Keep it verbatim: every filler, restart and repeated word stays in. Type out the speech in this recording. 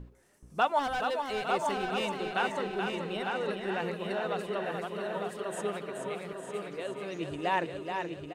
Vamos a darle vamos a, eh, vamos seguimiento a tanto el cumplimiento de, de la recogida de basura por parte de las soluciones que se vienen de vigilar, vigilar, vigilar.